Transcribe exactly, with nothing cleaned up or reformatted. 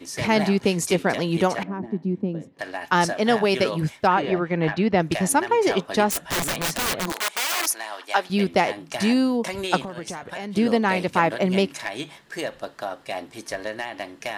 can do things differently. You don't have to do things um, in a way that you thought you were going to do them, because sometimes it just doesn't of you that do a corporate job and do the nine to five and make